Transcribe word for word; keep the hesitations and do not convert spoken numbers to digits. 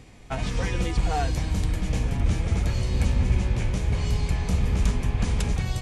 Uh, straight in these pads.